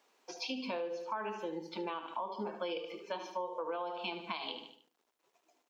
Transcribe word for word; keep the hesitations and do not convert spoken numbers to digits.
Tito's partisans to mount ultimately a successful guerrilla campaign.